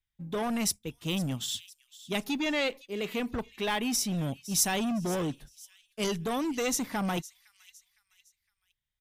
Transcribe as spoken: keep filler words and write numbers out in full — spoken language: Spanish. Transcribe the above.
dones pequeños. Y aquí viene el ejemplo clarísimo, Usain Bolt, el don de ese jamaiquino